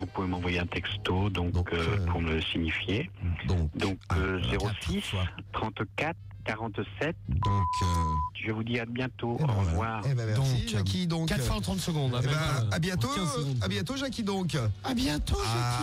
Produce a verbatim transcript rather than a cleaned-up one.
vous pouvez m'envoyer un texto donc, donc euh, euh, pour me le signifier. Donc, donc euh, zéro six trente-quatre quarante-sept. Donc, euh... je vous dis à bientôt. Eh ben, au revoir. Eh ben, merci, donc, Jackie. Donc, quatre fois en trente secondes. Eh ben, à bientôt. À bientôt, Jackie. Donc. À bientôt, Jackie.